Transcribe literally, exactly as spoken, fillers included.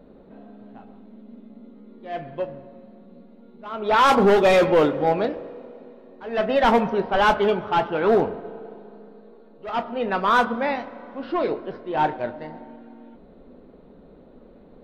कामयाब हो गए वो मोमिन अल्लज़ीना हुम फी सलातिहिम खाशिऊन, जो अपनी नमाज में खुशू इख्तियार करते हैं।